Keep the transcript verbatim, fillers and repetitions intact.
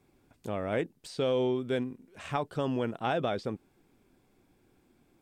All right. So then how come when I buy something